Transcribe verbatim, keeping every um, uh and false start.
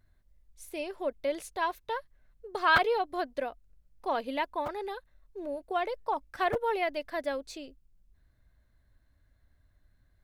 ସେ ହୋଟେଲ୍ ଷ୍ଟାଫ୍‌ଟା ଭାରି ଅଭଦ୍ର । କହିଲା କ'ଣ ନା ମୁଁ କୁଆଡ଼େ କଖାରୁ ଭଳିଆ ଦେଖାଯାଉଛି ।